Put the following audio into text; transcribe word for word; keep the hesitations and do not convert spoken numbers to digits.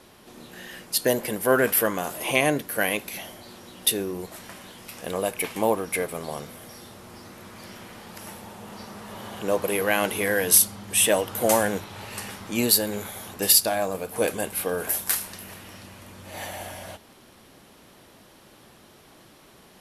It's been converted from a hand crank to an electric motor driven one. Nobody around here has shelled corn using this style of equipment for